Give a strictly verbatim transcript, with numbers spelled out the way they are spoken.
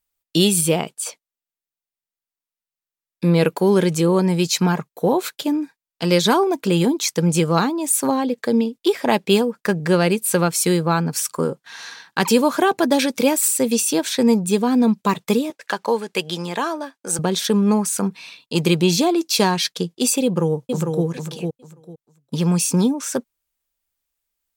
и зять. Меркул Родионович Марковкин лежал на клеенчатом диване с валиками и храпел, как говорится, во всю Ивановскую. От его храпа даже трясся висевший над диваном портрет какого-то генерала с большим носом, и дребезжали чашки и серебро в горке. Ему снился